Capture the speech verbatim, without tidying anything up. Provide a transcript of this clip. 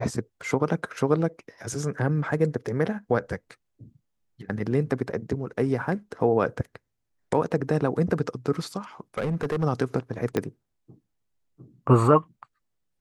احسب شغلك شغلك اساسا اهم حاجه انت بتعملها وقتك. يعني اللي انت بتقدمه لاي حد هو وقتك. فوقتك ده لو انت بتقدره الصح فانت دايما هتفضل في الحته دي. بالظبط.